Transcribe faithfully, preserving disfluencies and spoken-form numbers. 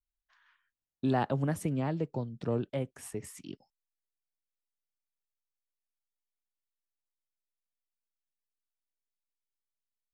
La, una señal de control excesivo.